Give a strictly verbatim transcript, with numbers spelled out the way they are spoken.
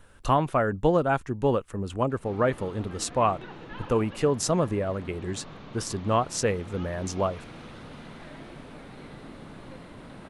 Tom fired bullet after bullet from his wonderful rifle into the spot, but though he killed some of the alligators, this did not save the man's life.